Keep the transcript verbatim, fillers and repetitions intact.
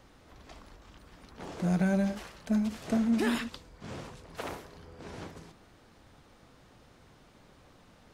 Ta-da-da-da-da.